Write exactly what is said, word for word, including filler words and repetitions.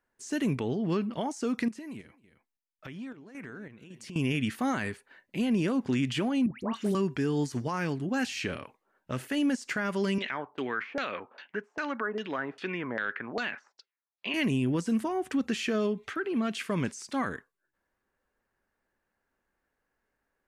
Sitting Bull would also continue. A year later, in eighteen eighty-five, Annie Oakley joined Buffalo Bill's Wild West Show, a famous traveling outdoor show that celebrated life in the American West. Annie was involved with the show pretty much from its start.